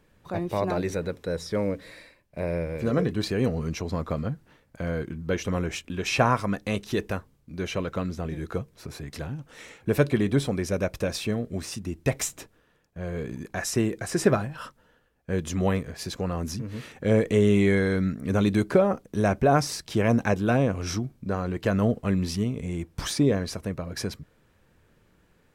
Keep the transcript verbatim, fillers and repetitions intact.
à part dans les adaptations. Euh... Finalement, les deux séries ont une chose en commun. Euh, ben justement, le, le charme inquiétant de Sherlock Holmes dans les deux cas, ça c'est clair. Le fait que les deux sont des adaptations aussi des textes euh, assez, assez sévères, euh, du moins c'est ce qu'on en dit. Mm-hmm. Euh, et euh, dans les deux cas, la place qu'Irène Adler joue dans le canon holmesien est poussée à un certain paroxysme.